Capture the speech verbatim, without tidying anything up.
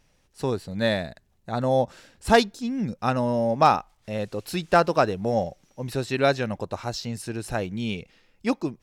そうですよね。あの最近あのまあえっとツイッターとかでもお味噌汁ラジオのこと発信する際によく